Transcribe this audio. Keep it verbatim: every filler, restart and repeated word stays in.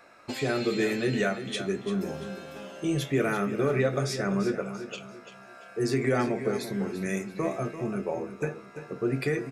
gonfiando bene gli apici dei polmoni. Inspirando riabbassiamo le braccia. Eseguiamo questo movimento alcune volte, dopodiché